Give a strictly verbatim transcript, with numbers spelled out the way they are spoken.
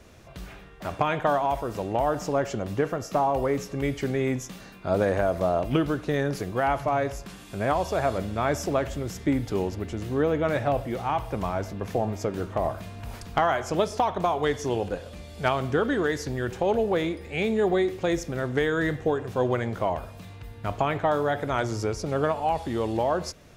Now, Pine Car offers a large selection of different style weights to meet your needs. Uh, they have uh, lubricants and graphites, and they also have a nice selection of speed tools, which is really going to help you optimize the performance of your car. All right, so let's talk about weights a little bit. Now, in derby racing, your total weight and your weight placement are very important for a winning car. Now, Pine Car recognizes this, and they're going to offer you a large